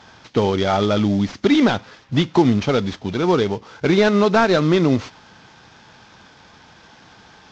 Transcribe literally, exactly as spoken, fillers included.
storia alla Lewis. Prima di cominciare a discutere volevo riannodare almeno un